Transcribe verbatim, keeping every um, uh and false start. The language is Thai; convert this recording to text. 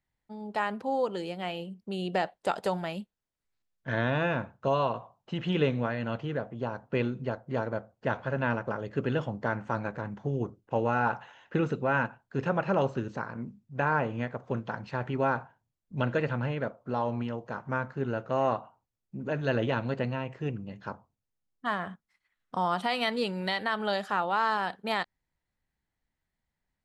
อืมการพูดหรือยังไงมีแบบเจาะจงไหมอ่าก็ที่พี่เล็งไว้เนาะที่แบบอยากเป็นอยากอยากแบบอยากพัฒนาหลักๆเลยคือเป็นเรื่องของการฟังกับการพูดเพราะว่าพี่รู้สึกว่าคือถ้ามาถ้าเราสื่อสารได้อย่างเงี้ยกับคนต่างชาติพี่ว่ามันก็จะทำให้แบบเรามีโอกาสมากขึ้นแล้วก็หลายๆอย่างก็จะง่ายขึ้นไงครับค่ะอ๋อถ้าอย่างนั้นหญิงแนะนำเลยค่ะว่าเนี่ย